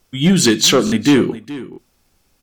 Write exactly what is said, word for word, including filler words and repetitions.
use it certainly do.